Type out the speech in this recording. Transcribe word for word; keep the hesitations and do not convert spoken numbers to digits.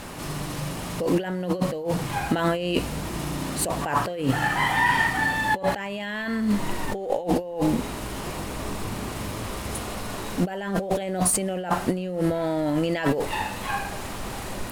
Glam no goto mangi sok katoy. Potayan ko ogog balang ko kenok sinulap niyo mo nginago.